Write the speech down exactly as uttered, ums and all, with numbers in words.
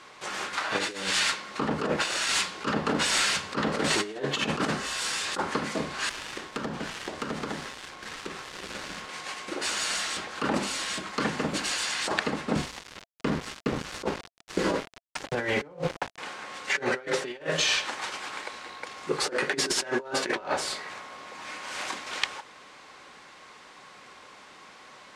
again to the edge. There you go. Trimmed right to the edge. Looks like a piece of sandblasted glass.